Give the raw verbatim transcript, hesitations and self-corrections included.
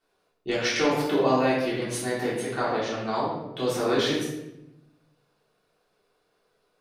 Якщо в туалеті він знайде цікавий журнал, то залишить